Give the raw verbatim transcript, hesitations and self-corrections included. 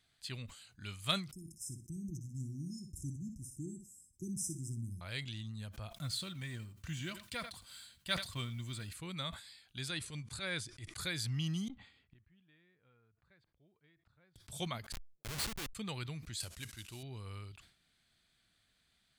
Tirons le vingt-quatre septembre deux mille un, produit puisque, comme c'est des règles, il n'y a pas un seul, mais euh, plusieurs, quatre, quatre euh, nouveaux iPhones, hein, les iPhone treize et treize mini, et puis les euh, treize Pro et treize Pro Max. Cet iPhone aurait donc pu s'appeler plutôt euh,